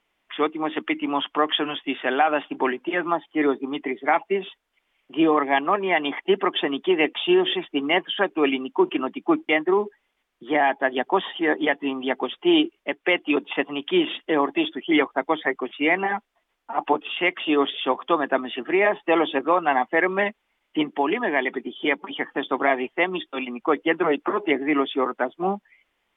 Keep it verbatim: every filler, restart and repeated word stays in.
αξιότιμος επίτιμος πρόξενος της Ελλάδας στην πολιτεία μας, κύριος Δημήτρης Ράφτης, διοργανώνει ανοιχτή προξενική δεξίωση στην αίθουσα του Ελληνικού Κοινοτικού Κέντρου για, τα διακόσια, για την διακοστή επέτειο της Εθνικής Εορτής του χίλια οκτακόσια είκοσι ένα από τις έξι έως τις οκτώ μετά μεσημβρίας. Τέλος εδώ να αναφέρουμε την πολύ μεγάλη επιτυχία που είχε χθες το βράδυ Θέμη στο Ελληνικό Κέντρο, η πρώτη εκδήλωση εορτασμού